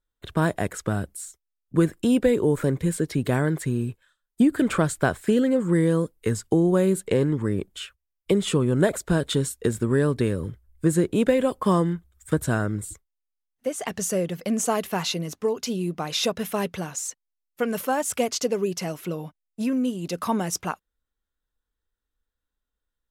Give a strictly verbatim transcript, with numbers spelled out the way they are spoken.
by experts. With eBay Authenticity Guarantee, you can trust that feeling of real is always in reach. Ensure your next purchase is the real deal. Visit ebay dot com for terms. This episode of Inside Fashion is brought to you by Shopify Plus. From the first sketch to the retail floor, you need a commerce platform.